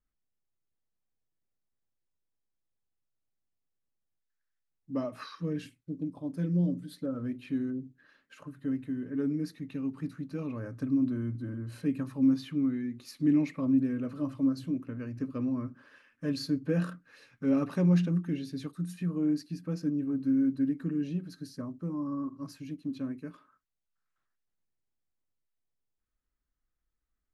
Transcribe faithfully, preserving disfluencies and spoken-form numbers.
Bah, pff, ouais, je te comprends tellement. En plus, là, avec, euh, je trouve qu'avec euh, Elon Musk qui a repris Twitter, genre, il y a tellement de, de fake informations euh, qui se mélangent parmi les- la vraie information. Donc, la vérité, vraiment, euh, elle se perd. Euh, après, moi, je t'avoue que j'essaie surtout de suivre euh, ce qui se passe au niveau de, de l'écologie, parce que c'est un peu un, un sujet qui me tient à cœur.